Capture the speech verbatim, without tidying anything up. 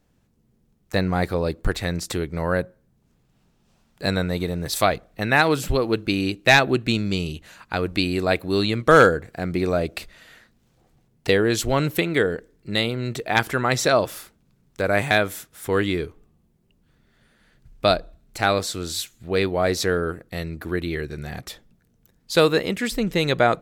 then Michael like pretends to ignore it. And then they get in this fight. And that was what would be, that would be me. I would be like William Byrd and be like, there is one finger named after myself that I have for you. But Talos was way wiser and grittier than that. So the interesting thing about